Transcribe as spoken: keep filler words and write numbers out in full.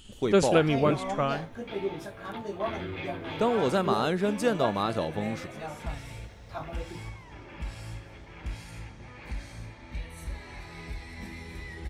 会爆。Just let me once try。当我在马鞍山见到马晓峰时，